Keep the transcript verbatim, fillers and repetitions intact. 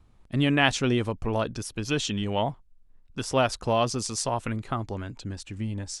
And you're naturally of a polite disposition, you are. This last clause is a softening compliment to Mister Venus.